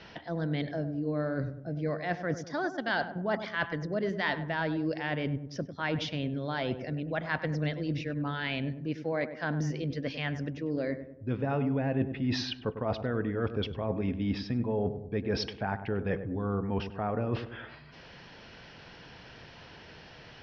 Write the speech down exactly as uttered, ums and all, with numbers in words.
element of your of your efforts. Tell us about what happens. What is that value-added supply chain like? I mean, what happens when it leaves your mine before it comes into the hands of a jeweler? The value-added piece for Prosperity Earth is probably the single biggest factor that we're most proud of.